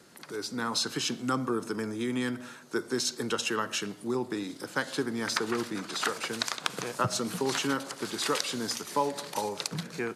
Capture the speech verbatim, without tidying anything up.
There's now sufficient number of them in the Union that this industrial action will be effective, and yes, there will be disruption. Okay. That's unfortunate. The disruption is the fault of